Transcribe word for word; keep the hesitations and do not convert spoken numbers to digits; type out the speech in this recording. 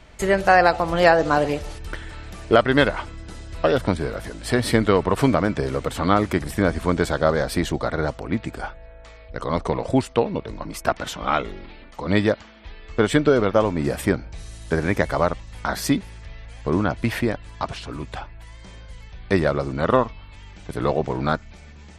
Presidenta de la Comunidad de Madrid. La primera. Varias consideraciones. ¿eh? Siento profundamente en lo personal que Cristina Cifuentes acabe así su carrera política. Reconozco lo justo, no tengo amistad personal con ella, pero siento de verdad la humillación de tener que acabar así por una pifia absoluta. Ella habla de un error, desde luego por una